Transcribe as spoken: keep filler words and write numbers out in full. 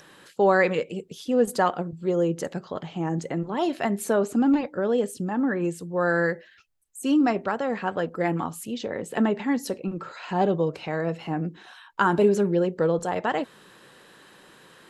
For, I mean, he was dealt a really difficult hand in life. And so some of my earliest memories were seeing my brother have like grand mal seizures, and my parents took incredible care of him. Um, but he was a really brittle diabetic.